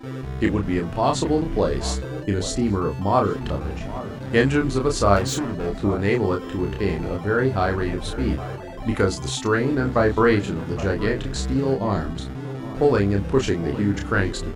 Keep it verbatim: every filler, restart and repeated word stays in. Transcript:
It would be impossible to place in a steamer of moderate tonnage engines of a size suitable to enable it to attain a very high rate of speed, because the strain and vibration of the gigantic steel arms pulling and pushing the huge cranks to